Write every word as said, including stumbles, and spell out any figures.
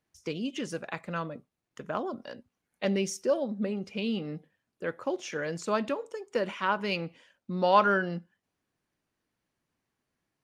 stages of economic development, and they still maintain their culture. And so I don't think that having modern